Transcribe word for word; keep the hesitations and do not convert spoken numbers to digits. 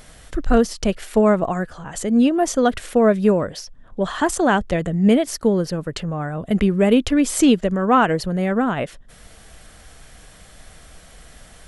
Propose to take four of our class, and you must select four of yours. We'll hustle out there the minute school is over tomorrow and be ready to receive the marauders when they arrive.